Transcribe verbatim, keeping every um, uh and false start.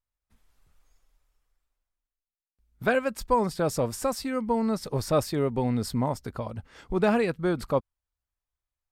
Värvet sponsras av S A S Eurobonus och S A S Eurobonus Mastercard. Och det här är ett budskap